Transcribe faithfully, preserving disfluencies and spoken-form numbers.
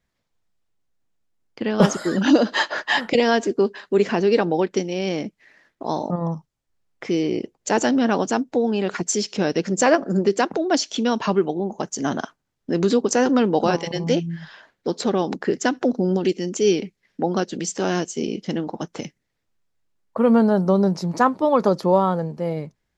그래가지고, 그래가지고, 우리 가족이랑 먹을 때는, 어, 어, 그, 짜장면하고 짬뽕이를 같이 시켜야 돼. 근데 짜장, 근데 짬뽕만 시키면 밥을 먹은 것 같진 않아. 근데 무조건 짜장면을 먹어야 어, 되는데, 너처럼 그 짬뽕 국물이든지 뭔가 좀 있어야지 되는 것 같아. 그러면은 너는 지금 짬뽕을 더 좋아하는데